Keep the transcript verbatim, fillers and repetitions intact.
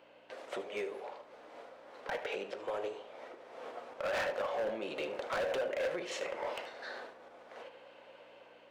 from you. I paid the money. I had the home meeting. I've done everything.